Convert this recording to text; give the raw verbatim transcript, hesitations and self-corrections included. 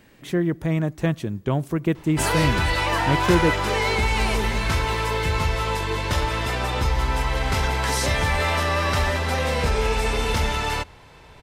Make sure you're paying attention. Don't forget these things. Make sure that...